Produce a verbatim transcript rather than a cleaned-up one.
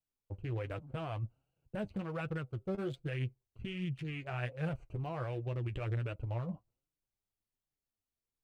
T O A dot com. That's going to wrap it up for Thursday. T G I F tomorrow. What are we talking about tomorrow?